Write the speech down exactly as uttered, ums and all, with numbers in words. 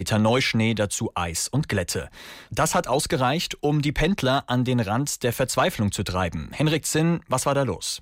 Meter Neuschnee, dazu Eis und Glätte. Das hat ausgereicht, um die Pendler an den Rand der Verzweiflung zu treiben. Henrik Zinn, was war da los?